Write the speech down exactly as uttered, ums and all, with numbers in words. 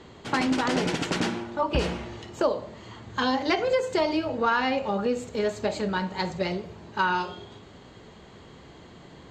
Find balance. Okay, so uh, let me just tell you why August is a special month as well. Uh,